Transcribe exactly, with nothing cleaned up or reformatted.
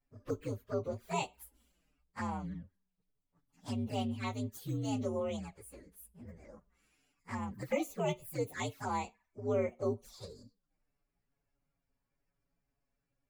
Book of Boba Fett, um, and then having two Mandalorian episodes in the middle. Um, the first four episodes I thought were okay.